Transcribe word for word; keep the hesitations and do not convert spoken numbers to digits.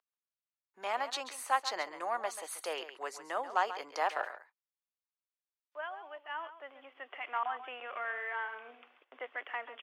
Managing such an enormous estate was no light endeavor. Well, without the use of technology or um, different types of